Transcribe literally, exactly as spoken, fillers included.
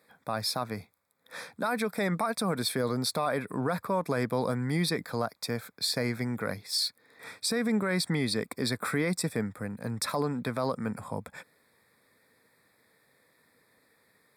by Savvy. Nigel came back to Huddersfield and started record label and music collective Saving Grace. Saving Grace Music is a creative imprint and talent development hub